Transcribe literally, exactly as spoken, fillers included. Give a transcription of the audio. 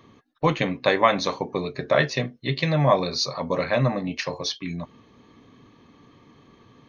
Потім Тайвань захопили китайці, які не мали з аборигенами нічого спільного.